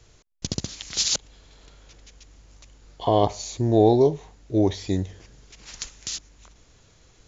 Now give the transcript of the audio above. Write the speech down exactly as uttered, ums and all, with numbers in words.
Асмолов осень.